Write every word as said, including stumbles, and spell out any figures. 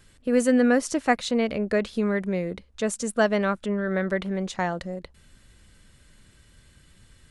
He was in the most affectionate and good-humored mood, just as Levin often remembered him in childhood.